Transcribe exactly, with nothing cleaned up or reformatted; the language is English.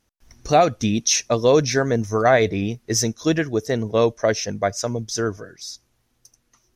Plautdietsch, a Low German variety, is included within Low Prussian by some observers.